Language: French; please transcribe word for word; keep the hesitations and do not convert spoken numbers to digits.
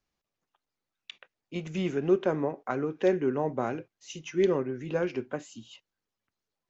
Ils vivent notamment à l'hôtel de Lamballe situé dans le village de Passy.